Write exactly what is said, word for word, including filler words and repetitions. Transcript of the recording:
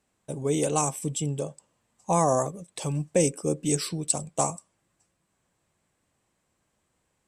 在维也纳附近的阿尔滕贝格别墅长大。